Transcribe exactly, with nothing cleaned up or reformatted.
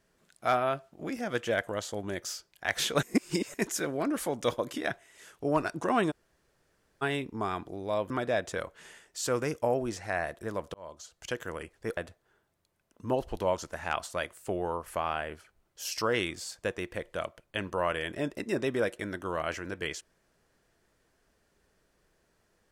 Uh, we have a Jack Russell mix, actually. It's a wonderful dog, yeah. Well, when growing up, my mom loved, my dad too. So they always had, they loved dogs, particularly. They had multiple dogs at the house, like four or five strays that they picked up and brought in. And, and you know, they'd be like in the garage or in the basement.